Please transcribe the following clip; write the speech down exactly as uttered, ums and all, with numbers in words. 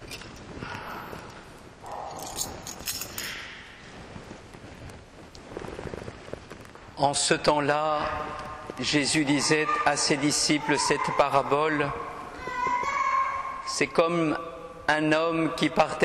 En ce temps-là, Jésus disait à ses disciples cette parabole. C'est comme un homme qui partait